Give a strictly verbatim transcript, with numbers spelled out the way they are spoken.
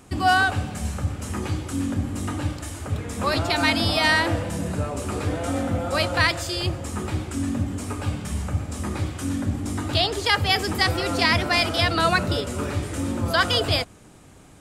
Oi, tia Maria. Oi, Pati. Quem que já fez o desafio diário vai erguer a mão aqui. Só quem fez.